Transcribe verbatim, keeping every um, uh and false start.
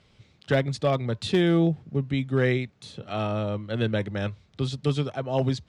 Dragon's Dogma two would be great, um, and then Mega Man. Those those are the, I'm always